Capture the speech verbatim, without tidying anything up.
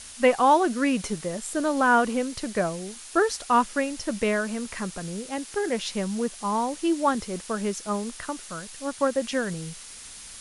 They all agreed to this and allowed him to go, first offering to bear him company and furnish him with all he wanted for his own comfort or for the journey.